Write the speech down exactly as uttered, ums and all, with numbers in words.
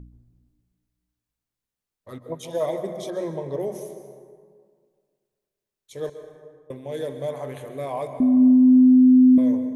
هل بنت شجر هل بنت شجر المنجروف؟ شجر المية المالحة بيخليها عذبة.